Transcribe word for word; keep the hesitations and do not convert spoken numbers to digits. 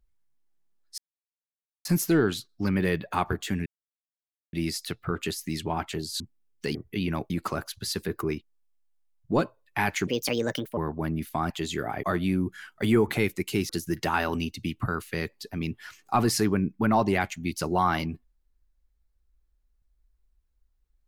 since there's limited opportunities to purchase these watches that, you know, you collect specifically, what attributes are you looking for when you find just your eye? Are you are you okay if the case, does the dial need to be perfect? I mean, obviously when when all the attributes align,